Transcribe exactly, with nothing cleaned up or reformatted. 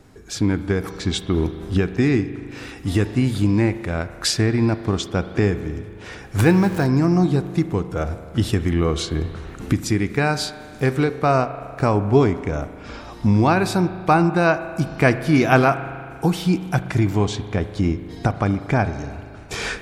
συνεντεύξεις του. Γιατί? Γιατί η γυναίκα ξέρει να προστατεύει. Δεν μετανιώνω για τίποτα, είχε δηλώσει. Πιτσιρικάς έβλεπα καουμπόικα. Μου άρεσαν πάντα οι κακοί, αλλά όχι ακριβώς οι κακοί, τα παλικάρια.